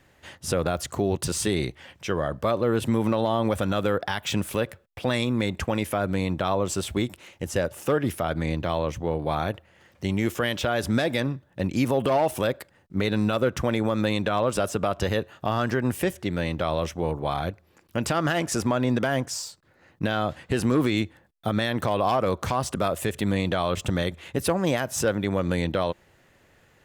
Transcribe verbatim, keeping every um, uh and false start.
So that's cool to see. Gerard Butler is moving along with another action flick. Plane made twenty-five million dollars this week. It's at thirty-five million dollars worldwide. The new franchise Megan, an evil doll flick, made another twenty-one million dollars. That's about to hit one hundred fifty million dollars worldwide. And Tom Hanks is Money in the Banks. Now, his movie, A Man Called Otto, cost about fifty million dollars to make. It's only at seventy-one million dollars.